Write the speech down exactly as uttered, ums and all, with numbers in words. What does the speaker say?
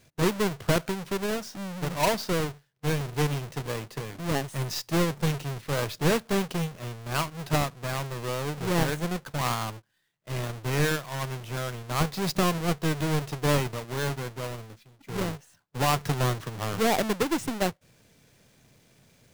they've been prepping for this, mm-hmm. but also they're inventing today too. Yes. And still thinking fresh. They're thinking a mountaintop down the road that yes. they're going to climb, and they're on a journey, not just on what they're doing today, but where they're going in the future. Yes. A lot to learn from her. Yeah, and the biggest thing that